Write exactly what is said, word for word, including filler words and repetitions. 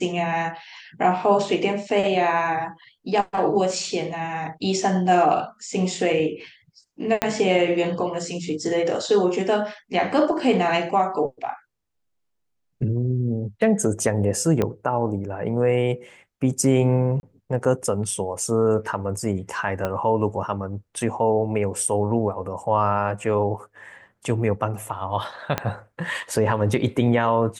金啊，然后水电费啊、药物的钱啊、医生的薪水、那些员工的薪水之类的，所以我觉得两个不可以拿来挂钩吧。嗯，这样子讲也是有道理啦，因为毕竟那个诊所是他们自己开的，然后如果他们最后没有收入了的话，就就没有办法哦，所以他们就一定要